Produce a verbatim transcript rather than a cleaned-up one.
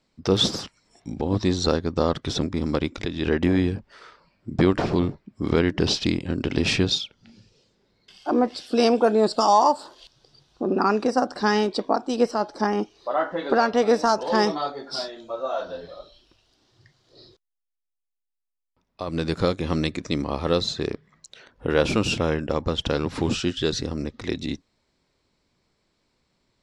दस्त बहुत ही जायकेदार किस्म की हमारी कलेजी रेडी हुई है। Beautiful, very tasty and delicious. अब मैं फ्लेम कर रही हूँ इसका ऑफ। तो नान के साथ खाएं, चपाती के साथ खाएं, पराठे के, पराठे के साथ खाएं, मज़ा आ जाएगा। आपने देखा कि हमने कितनी महारत से restaurant style, dhaba style, food street जैसी हमने कलेजी